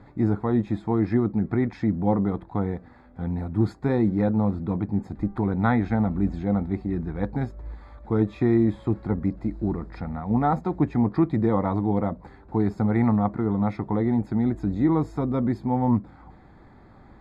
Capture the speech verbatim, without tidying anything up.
i zahvaljujući svojoj životnoj priči i borbe od koje ne odustaje, jedna od dobitnica titule Najžena, Blic žena dve hiljade devetnaeste, koja će i sutra biti uročena. U nastavku ćemo čuti deo razgovora koji je sa Marinom napravila naša koleginica Milica Đilas, da bismo vam